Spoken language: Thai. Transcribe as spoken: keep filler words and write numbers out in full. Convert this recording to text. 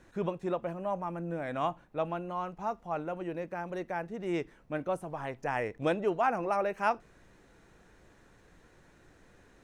คือบางทีเราไปข้างนอกมามันเหนื่อยเนาะเรามานอนพักผ่อนเรามาอยู่ในการบริการที่ดีมันก็สบายใจเหมือนอยู่บ้านของเราเลยครับ